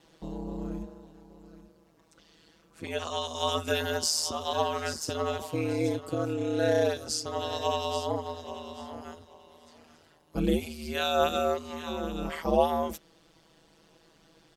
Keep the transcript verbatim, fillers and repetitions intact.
في هذه الساعة في كل ساعة وليا حافظ